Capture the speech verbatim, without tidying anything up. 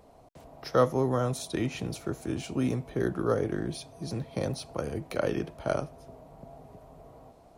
Travel around stations for visually impaired riders is enhanced by a guided path.